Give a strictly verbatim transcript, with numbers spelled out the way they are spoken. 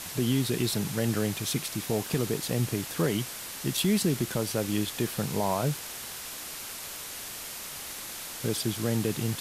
the user isn't rendering to sixty-four kilobits M P three, it's usually because they've used different live versus rendered into